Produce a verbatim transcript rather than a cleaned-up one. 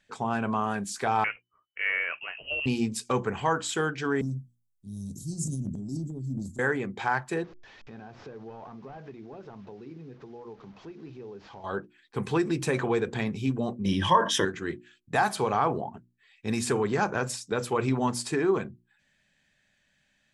A client of mine, Scott, needs open heart surgery. He's a believer. He was very impacted. And I said, well, I'm glad that he was. I'm believing that the Lord will completely heal his heart, completely take away the pain. He won't need heart surgery. That's what I want. And he said, well, yeah, that's, that's what he wants too. And